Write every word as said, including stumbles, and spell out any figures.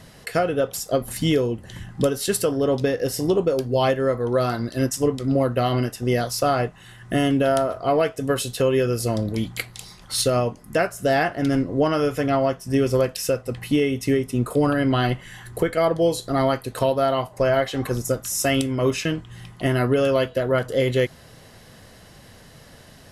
cut it up upfield, but it's just a little bit, it's a little bit wider of a run, and it's a little bit more dominant to the outside. And uh, I like the versatility of the zone weak. So that's that. And then one other thing I like to do is I like to set the P A two eighteen corner in my quick audibles, and I like to call that off play action because it's that same motion, and I really like that right to A J.